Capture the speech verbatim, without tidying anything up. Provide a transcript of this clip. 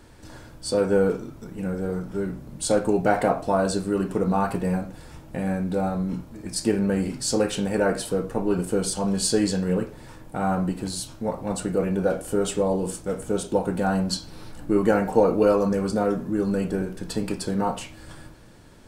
So the you know the the so-called backup players have really put a marker down, and um, it's given me selection headaches for probably the first time this season, really, um, because once we got into that first roll of that first block of games, we were going quite well, and there was no real need to, to tinker too much.